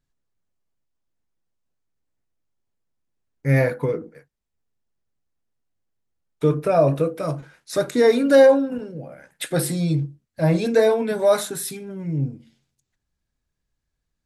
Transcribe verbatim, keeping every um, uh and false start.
É, co- total, total. Só que ainda é um, tipo assim, ainda é um negócio assim,